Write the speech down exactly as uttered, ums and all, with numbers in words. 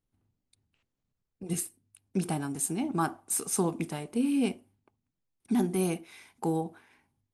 です。みたいなんですね。まあ、そ、そうみたいで、なんで、こう、